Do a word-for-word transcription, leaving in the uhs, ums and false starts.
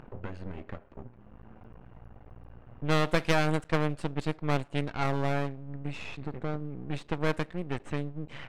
bez make-upu. No, tak já hnedka vím, co by řekl Martin, ale když to, tam, když to bude takový decentní,